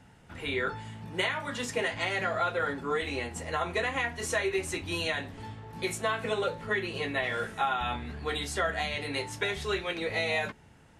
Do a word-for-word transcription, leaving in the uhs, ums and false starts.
here. Now we're just going to add our other ingredients, and I'm going to have to say this again, it's not going to look pretty in there um, when you start adding it, especially when you add